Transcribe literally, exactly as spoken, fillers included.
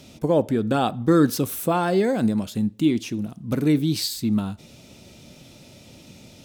proprio da Birds of Fire. Andiamo a sentirci una brevissima